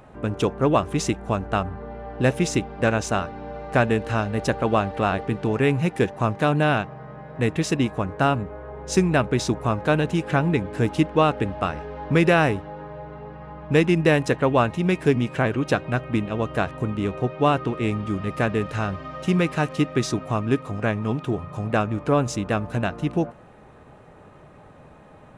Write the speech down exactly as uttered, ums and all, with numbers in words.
บรรจบระหว่างฟิสิกส์ควอนตัมและฟิสิกส์ดาราศาสตร์การเดินทางในจักรวาลกลายเป็นตัวเร่งให้เกิดความก้าวหน้าในทฤษฎีควอนตัมซึ่งนำไปสู่ความก้าวหน้าที่ครั้งหนึ่งเคยคิดว่าเป็นไปไม่ได้ในดินแดนจักรวาลที่ไม่เคยมีใครรู้จักนักบินอวกาศคนเดียวพบว่าตัวเองอยู่ในการเดินทางที่ไม่คาดคิดไปสู่ความลึกของแรงโน้มถ่วงของดาวนิวตรอนสีดำขณะที่พวก